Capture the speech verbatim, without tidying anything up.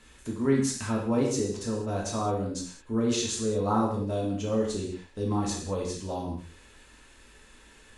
The Greeks had waited till their tyrants graciously allowed them their majority, they might have waited long.